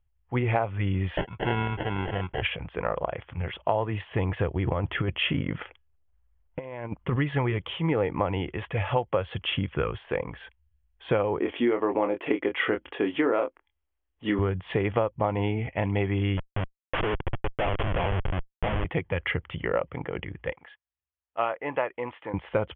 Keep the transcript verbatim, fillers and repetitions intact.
we have these dreams and these ambitions in our life, and there's all these things that we want to achieve. And the reason we accumulate money is to help us achieve those things. So if you ever want to take a trip to Europe, you would save up money and maybe save one thousand dollars and finally take that trip to Europe and go do things. Uh, in that instance, that's